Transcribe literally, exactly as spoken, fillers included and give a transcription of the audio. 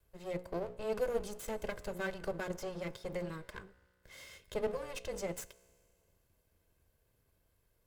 wieku i jego rodzice traktowali go bardziej jak jedynaka. Kiedy był jeszcze dzieckiem,